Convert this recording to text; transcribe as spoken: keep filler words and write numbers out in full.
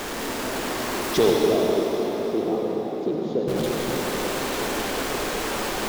这个非常谨慎。